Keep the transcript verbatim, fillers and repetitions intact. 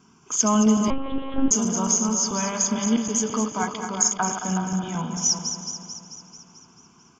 Only the emissions of bosons, whereas many physical particles are fermions.